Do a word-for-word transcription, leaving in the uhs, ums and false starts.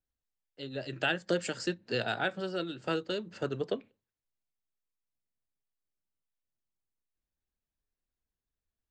لا انت عارف طيب شخصيه، عارف مسلسل فهد؟ طيب فهد البطل.